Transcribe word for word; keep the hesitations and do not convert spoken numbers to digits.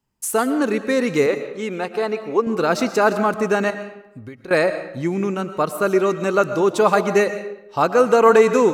ಸಣ್ಣ ರಿಪೇರಿಗೆ ಈ ಮೆಕ್ಯಾನಿಕ್ ಒಂದ್ ರಾಶಿ ಚಾರ್ಜ್ ಮಾಡ್ತಿದ್ದಾನೆ. ಬಿಟ್ರೆ ಇವ್ನು ನನ್ ಪರ್ಸಲ್ಲಿರೋದ್ನೆಲ್ಲ ದೋಚೋ ಹಾಗಿದೆ. ಹಗಲ್ ದರೋಡೆ ಇದು!